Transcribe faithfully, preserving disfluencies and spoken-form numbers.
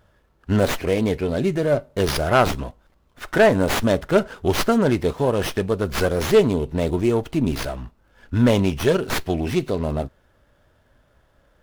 Настроението на лидера е заразно. В крайна сметка, останалите хора ще бъдат заразени от неговия оптимизъм. Мениджър с положителна нагласа